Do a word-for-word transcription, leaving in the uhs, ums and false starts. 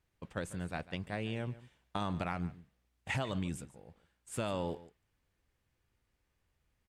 a person as I think I am, um, but I'm hella musical. So